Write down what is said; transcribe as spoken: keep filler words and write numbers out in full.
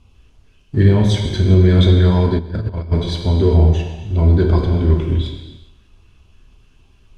Il est ensuite nommé ingénieur ordinaire dans l'arrondissement d'Orange, dans le département du Vaucluse.